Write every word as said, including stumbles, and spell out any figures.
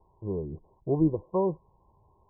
three will be the first